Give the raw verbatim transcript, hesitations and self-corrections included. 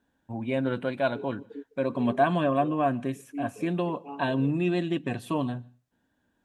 huyendo de todo el caracol. Pero como estábamos hablando antes, haciendo a un nivel de persona,